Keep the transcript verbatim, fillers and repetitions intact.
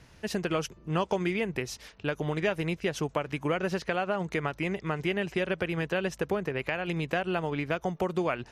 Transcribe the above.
Entre los no convivientes, la comunidad inicia su particular desescalada, aunque mantiene, mantiene el cierre perimetral este puente de cara a limitar la movilidad con Portugal.